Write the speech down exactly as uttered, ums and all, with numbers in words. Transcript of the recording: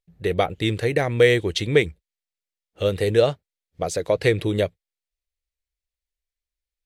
để bạn tìm thấy đam mê của chính mình. Hơn thế nữa, bạn sẽ có thêm thu nhập.